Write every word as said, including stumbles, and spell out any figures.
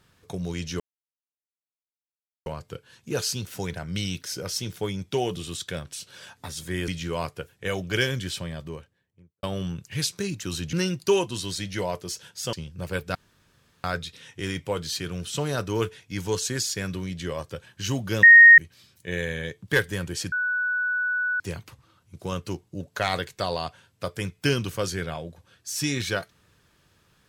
como idiota. E assim foi na Mix, assim foi em todos os cantos. Às vezes o idiota é o grande sonhador. Então, respeite os idiotas. Nem todos os idiotas são assim. Na verdade, ele pode ser um sonhador e você sendo um idiota, julgando, é, perdendo esse tempo. Enquanto o cara que está lá está tentando fazer algo, seja